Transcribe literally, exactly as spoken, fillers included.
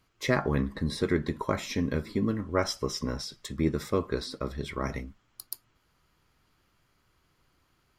Chatwin considered the question of human restlessness to be the focus of his writing.